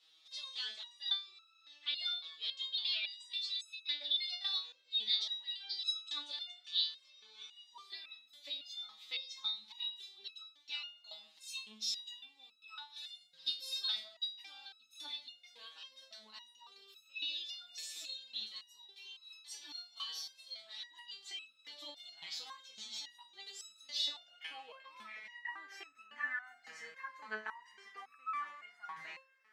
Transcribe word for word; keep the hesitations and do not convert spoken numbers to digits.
重要角色。还有原住民猎人随身携带的猎刀，也能成为艺术创作的主题。我个人非常非常佩服那种雕工精致，就是木雕一寸一颗，一寸一颗，把那个图案雕得非常细腻的作品，真的很花时间。那以这个作品来说，它其实是仿那个十字绣的刻纹，然后线平它就是它做的刀其实都非常非常非